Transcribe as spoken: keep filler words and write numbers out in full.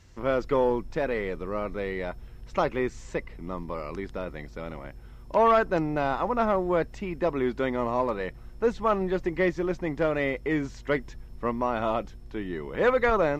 First called Teddy, the rather uh, slightly sick number, at least I think so anyway. All right then, uh, I wonder how uh, T W is doing on holiday. This one, just in case you're listening, Tony, is straight from my heart to you. Here we go then.